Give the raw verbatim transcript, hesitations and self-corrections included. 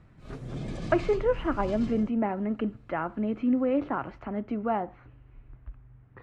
Oes unrhyw rhai am fynd i mewn yn gyntaf neu ydyn nhw well aros tan y diwedd?